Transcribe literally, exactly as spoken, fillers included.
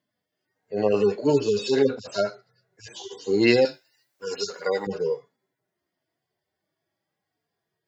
En el decurs del segle passat es construïa des del carrer Major.